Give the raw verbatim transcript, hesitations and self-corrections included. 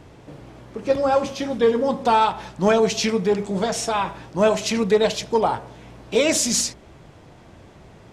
Porque não é o estilo dele montar, não é o estilo dele conversar, não é o estilo dele articular. Esses